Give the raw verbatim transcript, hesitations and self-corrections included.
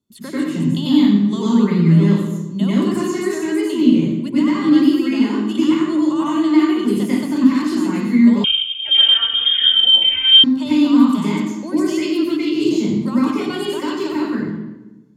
subscriptions and lowering your bills. No customer service needed. With that money freed up, the app will automatically set some cash aside for your goals. Paying off debt or saving for vacation, Rocket Money's got you covered.